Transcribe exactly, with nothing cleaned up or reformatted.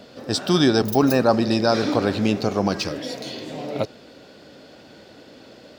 Estudio de vulnerabilidad del corregimiento Roma Chávez.